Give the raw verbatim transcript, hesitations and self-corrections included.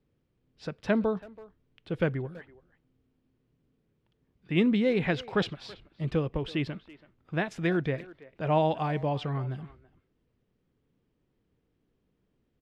September to February. The N B A has Christmas until the postseason. That's their day, that all eyeballs are on them.